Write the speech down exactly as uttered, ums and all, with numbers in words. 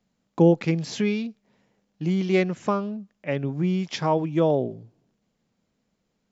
Goh Keng Swee Li Lienfung and Wee Cho Yaw